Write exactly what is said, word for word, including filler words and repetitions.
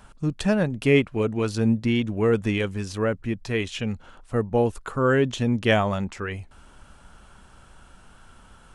Lieutenant Gatewood was indeed worthy of his reputation for both courage and gallantry.